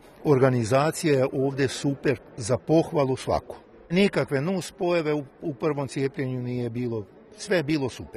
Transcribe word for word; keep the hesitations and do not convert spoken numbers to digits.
Organizacija je ovdje super, za pohvalu svaku. Nikakve nuspojave u, u prvom cijepljenju nije bilo, sve je bilo super.